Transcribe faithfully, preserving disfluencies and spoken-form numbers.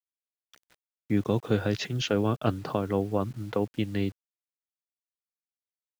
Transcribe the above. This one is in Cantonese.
如果佢喺清水灣銀台路搵唔到便利